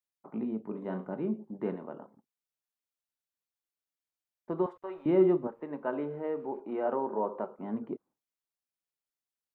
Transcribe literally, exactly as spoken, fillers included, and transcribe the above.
आपके लिए ये पूरी जानकारी देने वाला हूँ। तो दोस्तों ये जो भर्ती निकाली है वो ए आर ओ रोहतक यानी कि